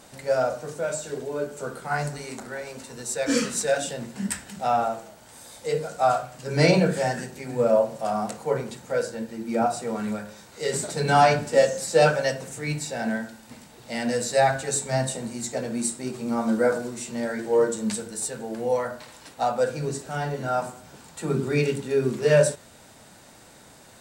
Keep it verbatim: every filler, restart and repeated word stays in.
Uh, Professor Wood for kindly agreeing to this extra session. Uh, it, uh, the main event, if you will, uh, according to President DiBiasio anyway, is tonight at seven at the Fried Center. And as Zach just mentioned, he's going to be speaking on the revolutionary origins of the Civil War. Uh, but he was kind enough to agree to do this.